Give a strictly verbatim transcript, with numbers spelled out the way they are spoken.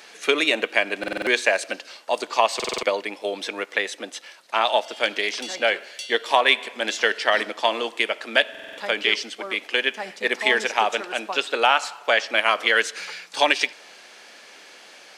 fully independent and a assessment of the cost of building homes and replacements uh, of the foundations. Thank now, you. your colleague, Minister Charlie McConloe, gave a commitment that foundations would be included. It appears it haven't. And just the last question I have here is, Taoiseach,